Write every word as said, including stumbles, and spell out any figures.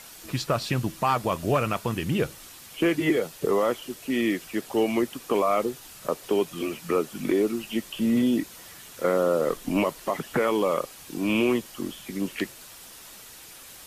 que está sendo pago agora na pandemia? Seria. Eu acho que ficou muito claro a todos os brasileiros de que uh, uma parcela muito significativa